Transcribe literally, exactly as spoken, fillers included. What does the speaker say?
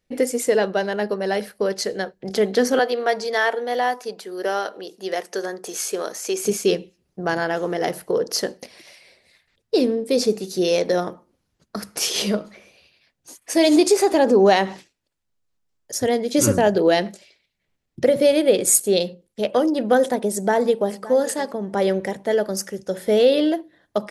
Sì, la banana come life coach, no, già, già solo ad immaginarmela, ti giuro, mi diverto tantissimo. Sì, sì, sì, banana come life coach. Io invece ti chiedo, oddio, sono indecisa tra due. Sono indecisa tra Mm. due. Preferiresti che ogni volta che sbagli qualcosa compaia un cartello con scritto fail o